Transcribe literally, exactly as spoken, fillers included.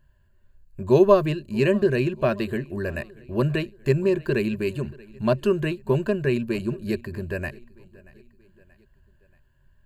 கோவாவில் இரண்டு ரயில் பாதைகள் உள்ளன, ஒன்றை தென்மேற்கு ரயில்வேயும் மற்றொன்றை கொங்கன் ரயில்வேயும் இயக்குகின்றன.